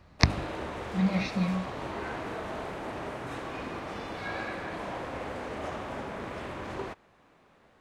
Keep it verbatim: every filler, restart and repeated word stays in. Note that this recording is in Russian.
внешне.